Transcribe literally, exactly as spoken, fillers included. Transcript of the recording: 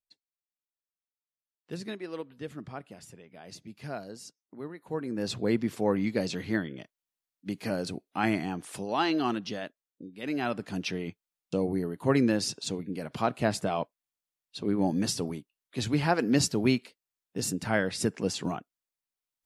This is going to be a little bit different podcast today, guys, because we're recording this way before you guys are hearing it, because I am flying on a jet, getting out of the country. So we are recording this so we can get a podcast out so we won't miss a week, because we haven't missed a week this entire Sithless run.